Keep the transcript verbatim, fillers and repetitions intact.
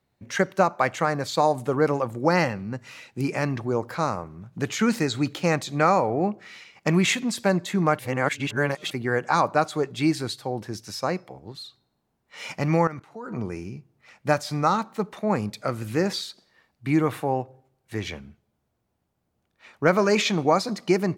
tripped up by trying to solve the riddle of when the end will come. The truth is we can't know, and we shouldn't spend too much energy trying to figure it out. That's what Jesus told his disciples. And more importantly, that's not the point of this beautiful vision. Revelation wasn't given